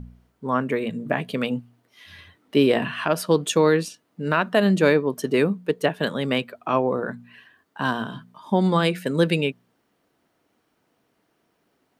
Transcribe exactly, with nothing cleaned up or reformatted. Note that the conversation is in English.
laundry and vacuuming. The uh, household chores, not that enjoyable to do, but definitely make our uh, home life and living